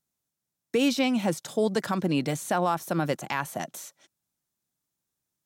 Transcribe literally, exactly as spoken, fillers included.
Beijing has told the company to sell off some of its assets.